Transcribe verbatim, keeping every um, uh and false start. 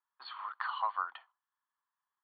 has recovered.